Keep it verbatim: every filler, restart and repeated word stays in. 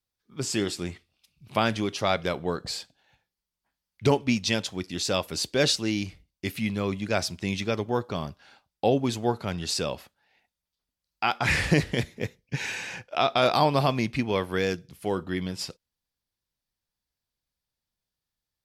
But seriously, find you a tribe that works. Don't be gentle with yourself, especially if you know you got some things you got to work on. Always work on yourself. I, I I don't know how many people have read the Four Agreements.